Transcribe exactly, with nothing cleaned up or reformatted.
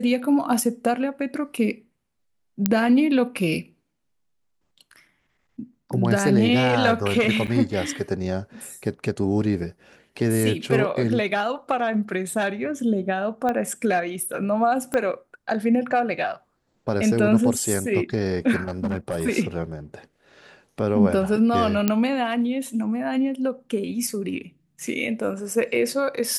sería como aceptarle a Petro que dañe lo que, Como ese dañe lo legado, entre que, comillas, que tenía, que, que tuvo Uribe, que de sí, hecho pero él, legado para empresarios, legado para esclavistas, no más, pero al fin y al cabo legado. parece uno por Entonces, ciento sí, que, que manda en el país sí. realmente. Pero bueno, Entonces, no, que no, no me dañes, no me dañes lo que hizo Uribe. Sí, entonces e- eso es